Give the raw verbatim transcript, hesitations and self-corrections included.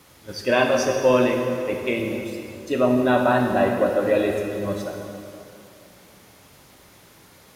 Los granos de polen pequeños llevan una banda ecuatorial espinosa.